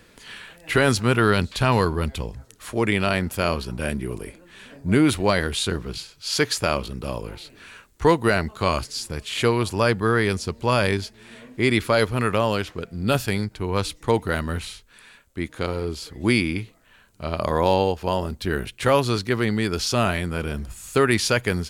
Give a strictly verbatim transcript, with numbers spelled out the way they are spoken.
Transmitter and tower rental, forty-nine thousand dollars annually. Newswire service, six thousand dollars. Program costs, that shows, library, and supplies, eight thousand five hundred dollars, but nothing to us programmers because we uh, are all volunteers. Charles is giving me the sign that in thirty seconds